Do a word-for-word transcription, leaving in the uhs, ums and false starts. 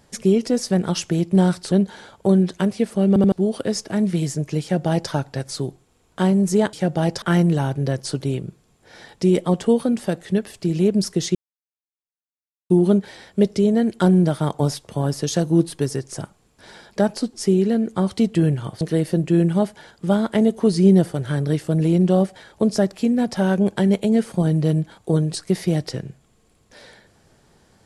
gilt es, wenn auch spät nachzuholen, und Antje Vollmers Buch ist ein wesentlicher Beitrag dazu. Ein sehr Beitrag einladender zudem. Die Autorin verknüpft die Lebensgeschichte mit denen anderer ostpreußischer Gutsbesitzer. Dazu zählen auch die Dönhoffs. Gräfin Dönhoff war eine Cousine von Heinrich von Lehndorff und seit Kindertagen eine enge Freundin und Gefährtin.